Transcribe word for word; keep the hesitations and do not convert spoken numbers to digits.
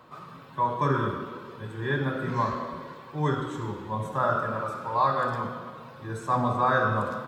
Kao prvi među jednakima uvijek ću vam stajati na raspolaganju jer samo zajedno